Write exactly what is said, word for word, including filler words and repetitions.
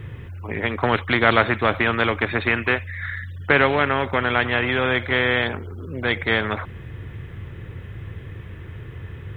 muy bien cómo explicar la situación de lo que se siente, pero bueno, con el añadido de que de que nos